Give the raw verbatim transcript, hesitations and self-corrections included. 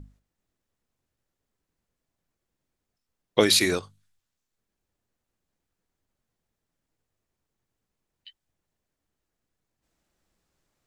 Coincido.